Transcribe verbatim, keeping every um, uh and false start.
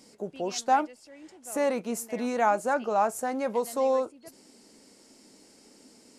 пошта се регистрира за гласање во со